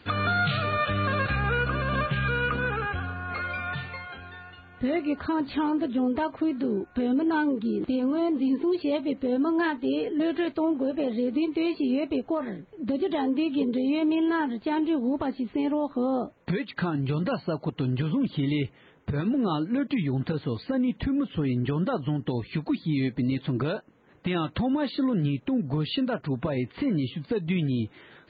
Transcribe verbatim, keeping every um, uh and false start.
这个康强的重大亏度，白么难给，台湾人送协被白么安的，来自东国被热天对西也被过日，这就真的跟着原民那是将军五把是生如何？这个康重大啥苦顿就送协里，白么安来自用特说三年推么所以重大中到学过协也被你从个，这样托马西路你东国现在主办一千年是在对你。